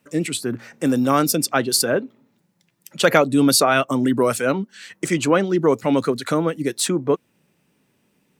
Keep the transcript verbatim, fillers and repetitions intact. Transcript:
interested in the nonsense I just said, check out Doom Messiah on Libro F M. If you join Libro with promo code Tacoma, you get two books.